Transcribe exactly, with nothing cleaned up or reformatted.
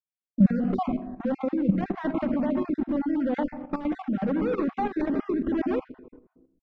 சாப்பிடக்கூடாது என்று சொன்னீங்க. ஆனா மருந்து இருக்கிறது.